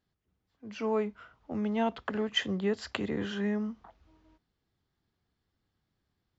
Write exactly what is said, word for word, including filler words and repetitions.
джой у меня отключен детский режим